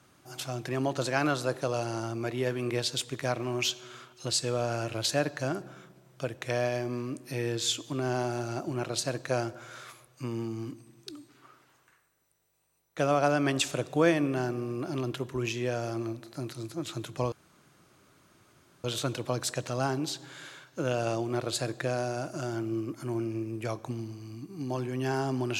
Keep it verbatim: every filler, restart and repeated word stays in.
Tenia moltes ganes que la Maria vingués a explicar-nos la seva recerca, perquè és una recerca cada vegada menys freqüent en l'antropologia, en els antropòlegs catalans, una recerca en un lloc molt llunyà, amb una